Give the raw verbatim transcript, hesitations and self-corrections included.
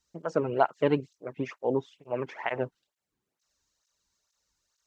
مثلًا لأ خارج ما فيش خالص، ما عملتش حاجة.